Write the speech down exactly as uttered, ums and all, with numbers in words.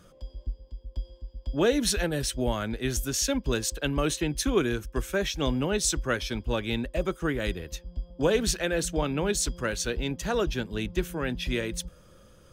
Waves N S one is the simplest and most intuitive professional noise suppression plugin ever created. Waves N S one Noise Suppressor intelligently differentiates